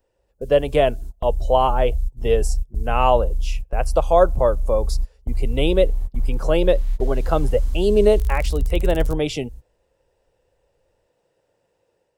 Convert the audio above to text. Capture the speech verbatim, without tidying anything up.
But then again, apply this knowledge. That's the hard part, folks. You can name it, you can claim it, but when it comes to aiming it, actually taking that information